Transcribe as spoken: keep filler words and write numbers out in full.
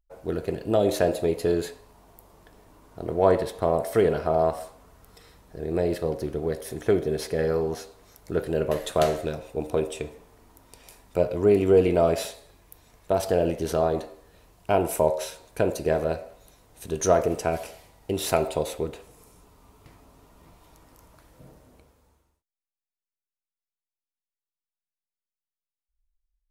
we're looking at nine centimetres, and the widest part three and a half, and we may as well do the width including the scales, looking at about twelve mil, one point two. But a really really nice Bastinelli design and Fox come together for the Dragon tack in Santos wood.